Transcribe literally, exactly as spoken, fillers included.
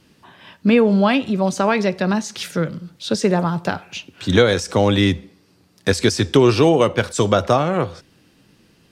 Mais au moins, ils vont savoir exactement ce qu'ils fument. Ça, c'est l'avantage. Puis là, est-ce qu'on les... Est-ce que c'est toujours un perturbateur?